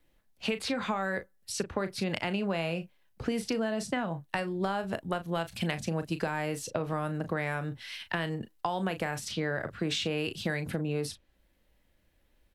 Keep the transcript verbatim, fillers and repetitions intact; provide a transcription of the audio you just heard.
hits your heart, supports you in any way, please do let us know. I love, love, love connecting with you guys over on the gram, and all my guests here appreciate hearing from you.